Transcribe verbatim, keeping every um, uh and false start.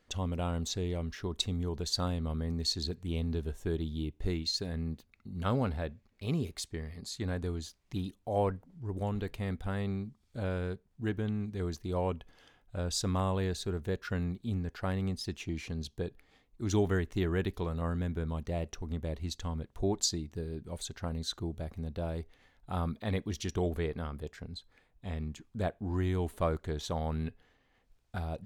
time at R M C, I'm sure, Tim, you're the same. I mean, this is at the end of a thirty-year piece, and no one had any experience. You know, there was the odd Rwanda campaign uh, ribbon, there was the odd uh, Somalia sort of veteran in the training institutions, but it was all very theoretical. And I remember my dad talking about his time at Portsea, the officer training school back in the day, um, and it was just all Vietnam veterans. And that real focus on uh,